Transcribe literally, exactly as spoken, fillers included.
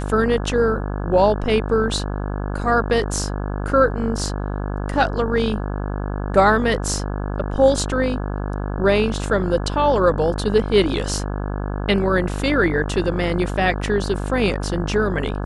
furniture, wallpapers, carpets, curtains, cutlery, garments, upholstery, ranged from the tolerable to the hideous, and were inferior to the manufactures of France and Germany.